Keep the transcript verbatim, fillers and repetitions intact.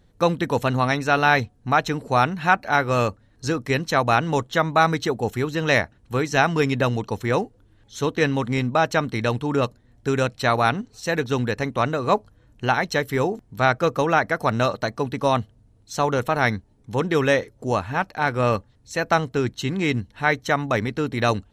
Công ty cổ phần Hoàng Anh Gia Lai, mã chứng khoán hát a giê, dự kiến chào bán một trăm ba mươi triệu cổ phiếu riêng lẻ với giá mười nghìn đồng một cổ phiếu. Số tiền một nghìn ba trăm tỷ đồng thu được từ đợt chào bán sẽ được dùng để thanh toán nợ gốc, lãi trái phiếu và cơ cấu lại các khoản nợ tại công ty con. Sau đợt phát hành, vốn điều lệ của hát a giê sẽ tăng từ chín nghìn hai trăm bảy mươi tư tỷ đồng